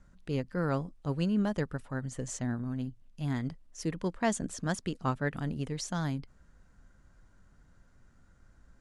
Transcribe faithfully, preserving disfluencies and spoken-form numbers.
Be a girl, a weenie mother performs this ceremony, and suitable presents must be offered on either side.